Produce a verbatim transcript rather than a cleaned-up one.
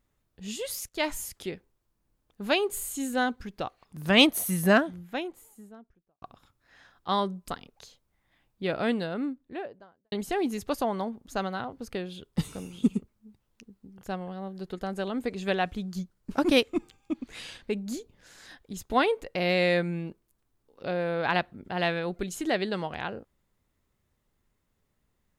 Jusqu'à ce que, vingt-six ans plus tard... vingt-six ans? vingt-six ans plus tard, en dingue, il y a un homme... Là, dans l'émission, ils disent pas son nom. Ça m'énerve, parce que je... Comme je ça m'énerve de tout le temps dire l'homme, fait que je vais l'appeler Guy. OK. Fait que Guy, il se pointe euh, euh, à la, à la, au policier de la ville de Montréal.